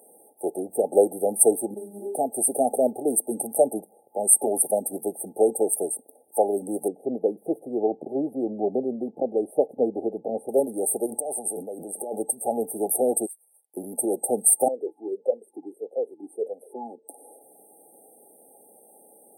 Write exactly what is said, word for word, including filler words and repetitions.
Footage uploaded on social media captures the Catalan police being confronted by scores of anti-eviction protesters following the eviction of a fifty-year-old Peruvian woman in the Pablo Sec neighbourhood of Barcelona yesterday. Dozens of neighbours gathered to challenge the authorities, leading to a tense standoff where a dumpster was supposedly set on fire.